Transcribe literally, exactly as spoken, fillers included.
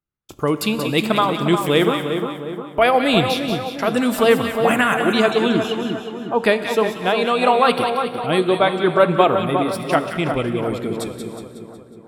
proteins, and they come out with a new flavor, by all means, try the new flavor. Why not? What do you have to lose? Okay, so now you know you don't like it. Now you go back to your bread and butter. Maybe it's the chocolate peanut butter you always go to.